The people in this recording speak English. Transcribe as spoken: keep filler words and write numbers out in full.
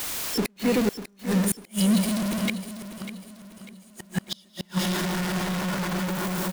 The computer was